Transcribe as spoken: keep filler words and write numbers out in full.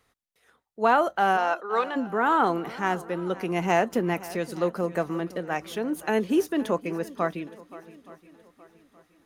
Well, uh, Ronan Brown has been looking ahead to next year's local government elections, and he's been talking with party